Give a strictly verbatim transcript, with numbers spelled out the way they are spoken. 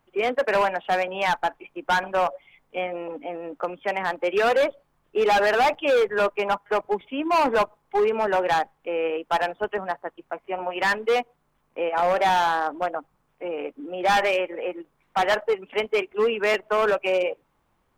presidente, pero bueno, ya venía participando en, en comisiones anteriores, y la verdad que lo que nos propusimos lo pudimos lograr, eh, y para nosotros es una satisfacción muy grande. Eh, ahora, bueno, eh, mirar el, el pararte enfrente del club y ver todo lo que